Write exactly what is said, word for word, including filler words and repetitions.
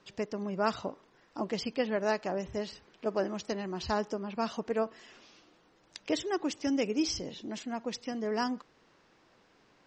respeto muy bajo, aunque sí que es verdad que a veces lo podemos tener más alto, más bajo, pero que es una cuestión de grises, no es una cuestión de blanco.